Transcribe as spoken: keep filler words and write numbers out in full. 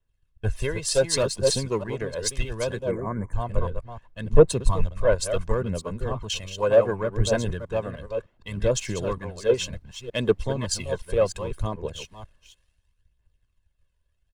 The theory sets up the single reader as theoretically omnicompetent and puts upon the press the burden of accomplishing whatever representative government, industrial organization, and diplomacy have failed to accomplish.